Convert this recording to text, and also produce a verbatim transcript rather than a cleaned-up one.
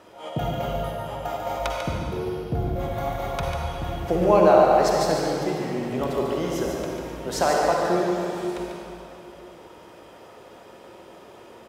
Pour moi, la responsabilité d'une entreprise ne s'arrête pas que